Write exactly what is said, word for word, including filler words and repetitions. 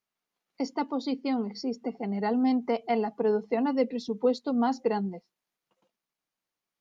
Esta posición existe generalmente en las producciones de presupuesto más grandes.